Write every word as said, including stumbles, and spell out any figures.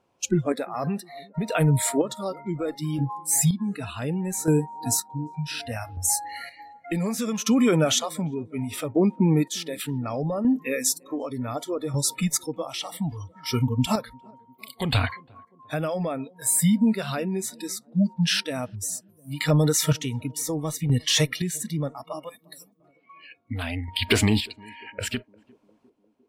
Ich bin heute Abend mit einem Vortrag über die sieben Geheimnisse des guten Sterbens. In unserem Studio in Aschaffenburg bin ich verbunden mit Steffen Naumann. Er ist Koordinator der Hospizgruppe Aschaffenburg. Schönen guten Tag. Guten Tag. Herr Naumann, sieben Geheimnisse des guten Sterbens. Wie kann man das verstehen? Gibt es sowas wie eine Checkliste, die man abarbeiten kann? Nein, gibt es nicht. Es gibt